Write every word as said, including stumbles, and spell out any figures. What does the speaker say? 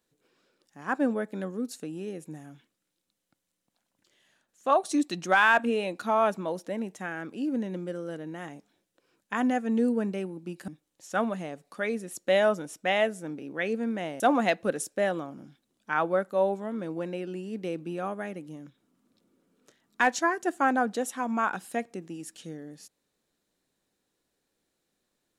I've been working the roots for years now. Folks used to drive here in cars most any time, even in the middle of the night. I never knew when they would be coming. Some would have crazy spells and spasms and be raving mad. Someone had put a spell on them. I work over them, and when they leave, they'd be all right again. I tried to find out just how Ma affected these cures.